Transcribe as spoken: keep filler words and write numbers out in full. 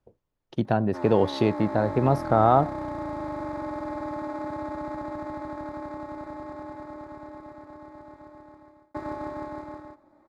聞いたんですけど、教えていただけますか？